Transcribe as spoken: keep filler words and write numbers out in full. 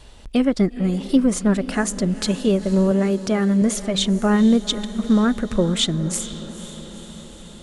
Evidently he was not accustomed to hear the law laid down in this fashion by a midget of my proportions.